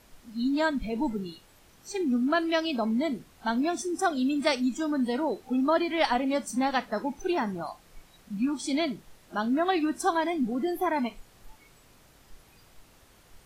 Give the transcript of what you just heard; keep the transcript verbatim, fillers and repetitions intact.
이 년 대부분이 십육만 명이 넘는 망명신청 이민자 이주 문제로 골머리를 앓으며 지나갔다고 풀이하며 뉴욕시는 망명을 요청하는 모든 사람의